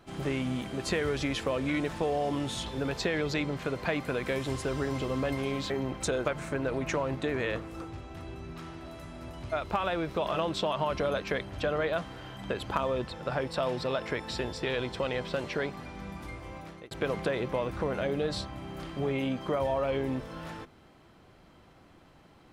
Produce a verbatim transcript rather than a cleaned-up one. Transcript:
the materials used for our uniforms, the materials even for the paper that goes into the rooms or the menus, into everything that we try and do here. At Palais we've got an on-site hydroelectric generator that's powered the hotel's electric since the early twentieth century. It's been updated by the current owners. We grow our own